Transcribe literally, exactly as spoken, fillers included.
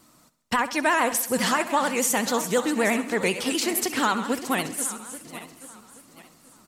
Pack your bags with high-quality essentials you'll be wearing for vacations to come with Quince.